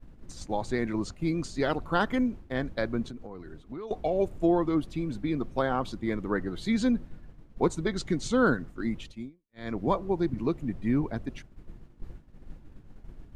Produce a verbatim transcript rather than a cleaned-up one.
Los Angeles Kings, Seattle Kraken, and Edmonton Oilers. Will all four of those teams be in the playoffs at the end of the regular season? What's the biggest concern for each team, and what will they be looking to do at the